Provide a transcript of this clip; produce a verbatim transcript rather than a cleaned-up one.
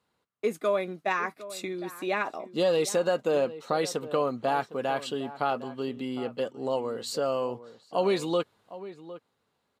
is going back going to back Seattle. To yeah, they Seattle. said that the yeah, price of going back would actually probably be a bit lower. So always look always look